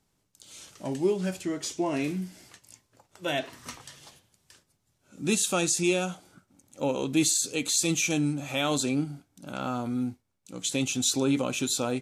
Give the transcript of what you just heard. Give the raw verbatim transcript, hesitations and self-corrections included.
I will have to explain that this face here, or this extension housing, um, or extension sleeve I should say,